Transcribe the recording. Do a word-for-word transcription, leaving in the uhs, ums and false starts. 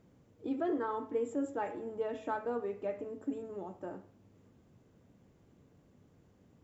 even now places like India struggle with getting clean water